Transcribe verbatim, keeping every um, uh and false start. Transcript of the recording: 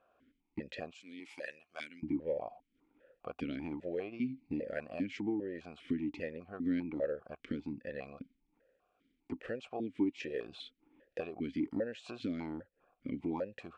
intentionally offend Madame Duval, but that I have weighty and unanswerable reasons for detaining her granddaughter at present in England, the principal of which is, that it was the earnest desire of one to